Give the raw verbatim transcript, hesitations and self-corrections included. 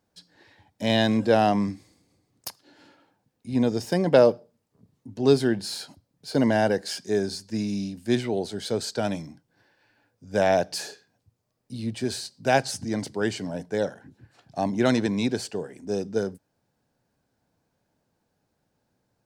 And, um, you know, the thing about Blizzard's cinematics is the visuals are so stunning that you just, that's the inspiration right there. Um, you don't even need a story. The, the